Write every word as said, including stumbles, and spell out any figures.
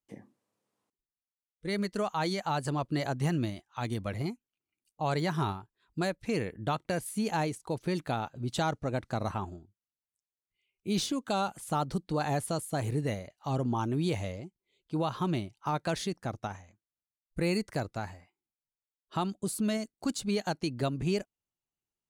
प्रिय मित्रों, आइए आज हम अपने अध्ययन में आगे बढ़ें और यहाँ मैं फिर डॉक्टर सी आई स्कोफिल्ड का विचार प्रकट कर रहा हूँ। यीशु का साधुत्व ऐसा सहृदय और मानवीय है कि वह हमें आकर्षित करता है, प्रेरित करता है। हम उसमें कुछ भी अति गंभीर